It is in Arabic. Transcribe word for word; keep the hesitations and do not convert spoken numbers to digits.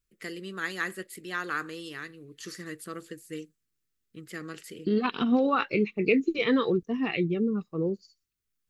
اتكلمي معايا، عايزة تسيبيه على العمية يعني وتشوفي هيتصرف ازاي. انتي عملتي ايه؟ لا، هو الحاجات دي انا قلتها ايامها خلاص.